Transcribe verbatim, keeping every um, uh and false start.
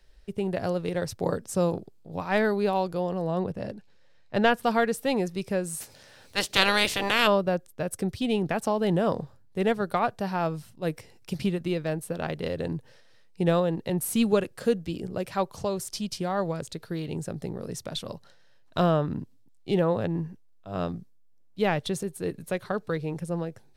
Thing to elevate our sport. So why are we all going along with it? And that's the hardest thing, is because this generation now that's that's competing, that's all they know. They never got to have like compete at the events that I did, and you know, and and see what it could be, like how close T T R was to creating something really special. Um, you know, and um, yeah, it just it's it's like heartbreaking, because I'm like,